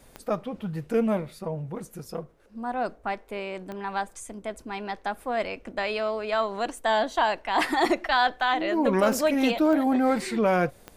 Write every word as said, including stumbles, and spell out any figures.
Statutul de tânăr sau în vârstă sau... Mă rog, poate dumneavoastră sunteți mai metaforic, dar eu iau vârsta așa, ca, ca atare, nu, după la scriitori uneori și la